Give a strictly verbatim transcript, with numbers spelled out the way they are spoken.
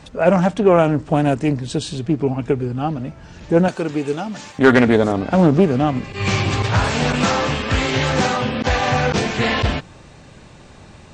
I don't have to go around and point out the inconsistencies of people who aren't going to be the nominee. They're not going to be the nominee. You're going to be the nominee. I'm going to be the nominee. I am a real American.